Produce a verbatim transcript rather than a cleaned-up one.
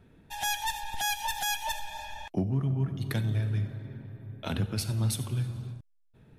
Ubur-ubur ikan lele. Ada pesan masuk, Le.